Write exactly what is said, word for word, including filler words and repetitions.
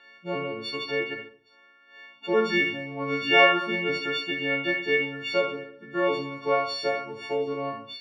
One spectator. Towards evening, one of the geography and research began dictating the chapter. The girls in the class sat with folded arms.